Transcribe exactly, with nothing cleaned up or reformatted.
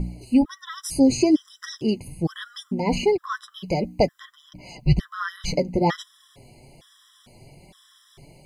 human rights social add forum में national coordinator पद पर विधायक अंतराल